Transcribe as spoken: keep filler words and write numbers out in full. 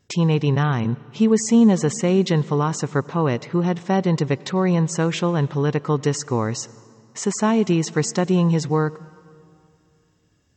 eighteen eighty-nine, he was seen as a sage and philosopher-poet who had fed into Victorian social and political discourse. Societies for studying his work